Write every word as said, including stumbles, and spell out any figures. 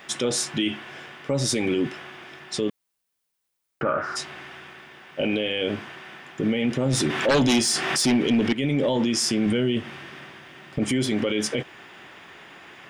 just the processing loop. So and uh, the main processing. All these seem in the beginning. All these seem very confusing, but it's